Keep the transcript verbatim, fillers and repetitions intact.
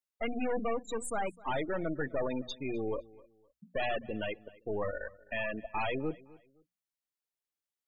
And we were both just like... I remember going to bed the night before, and I would